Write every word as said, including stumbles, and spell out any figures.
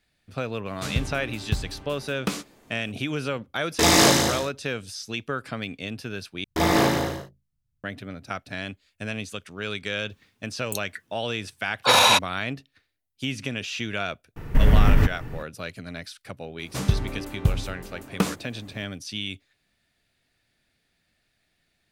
Play a little bit on the inside. He's just explosive. And he was a, I would say, a relative sleeper coming into this week. Ranked him in the top ten. And then he's looked really good. And so, like, all these factors combined, he's going to shoot up a lot of draft boards, like, in the next couple of weeks, just because people are starting to, like, pay more attention to him and see